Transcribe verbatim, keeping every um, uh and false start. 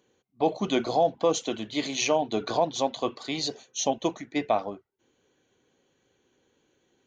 Beaucoup de grands postes de dirigeants de grandes entreprises sont occupés par eux.